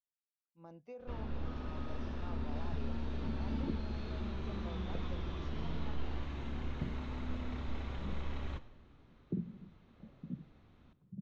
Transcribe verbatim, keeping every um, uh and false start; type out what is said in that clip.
Manté reunions amb el personal de l'àrea comunitària i organitza activitats de turisme urbà.